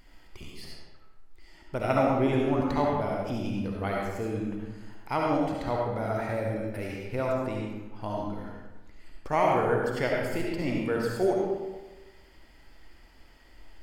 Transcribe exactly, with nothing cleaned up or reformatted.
But I don't really want to talk about eating the right food. I want to talk about having a healthy hunger. Proverbs chapter fifteen, verse four.